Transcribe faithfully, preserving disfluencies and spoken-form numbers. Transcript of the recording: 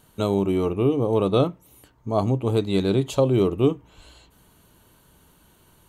uğruyordu ve orada Mahmut o hediyeleri çalıyordu.